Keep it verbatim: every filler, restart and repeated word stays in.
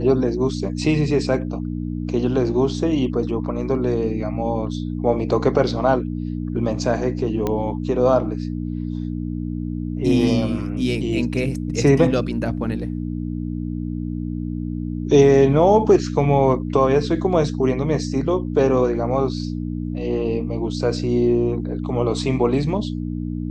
ellos les guste. Sí, sí, sí, exacto. Que a ellos les guste y pues yo poniéndole, digamos, como mi toque personal, el mensaje que yo quiero darles. ¿Y, Em, y en, y en qué est- sí, dime. estilo pintas, ponele? Eh, no, pues como todavía estoy como descubriendo mi estilo, pero digamos, eh, me gusta así el- como los simbolismos.